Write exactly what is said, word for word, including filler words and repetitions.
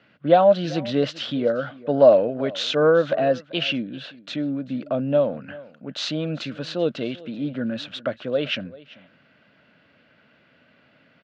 Realities exist here below which serve as issues to the unknown, which seem to facilitate the eagerness of speculation.